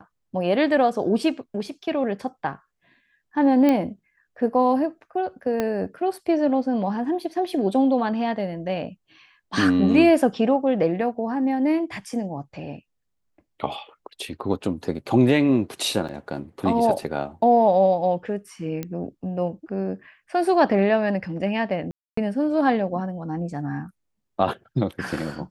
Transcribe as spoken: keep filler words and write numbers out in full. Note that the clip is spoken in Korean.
뭐 예를 들어서 오십, 오십 킬로그램를 쳤다 하면은 그거 해- 크로- 그 크로스핏으로는 뭐 한 삼십, 삼십오 정도만 해야 되는데 막 음, 무리해서 기록을 내려고 하면은 다치는 것 같아. 어, 그렇지. 그거 좀 되게 경쟁 붙이잖아. 약간 어, 분위기 어, 자체가. 어, 어, 그렇지. 그, 너, 그, 선수가 되려면 경쟁해야 되는데, 우리는 선수 하려고 하는 건 아니잖아. 아, 그치. 어.